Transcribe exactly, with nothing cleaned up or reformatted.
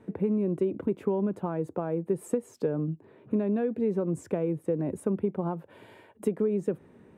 opinion, deeply traumatized by this system. You know, nobody's unscathed in it. Some people have degrees of